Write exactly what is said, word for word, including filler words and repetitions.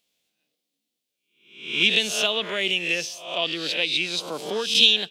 We've been celebrating this, all due respect, Jesus, for fourteen